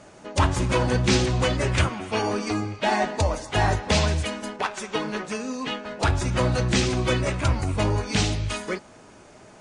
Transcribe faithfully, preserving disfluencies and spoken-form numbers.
What you gonna do when they come for you? Bad boys, bad boys. What you gonna do? What you gonna do when they come for you?